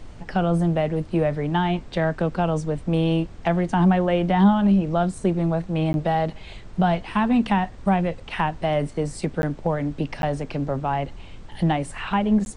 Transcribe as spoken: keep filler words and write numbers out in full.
Cuddles in bed with you every night. Jericho cuddles with me every time I lay down. He loves sleeping with me in bed. But having cat private cat beds is super important because it can provide a nice hiding space.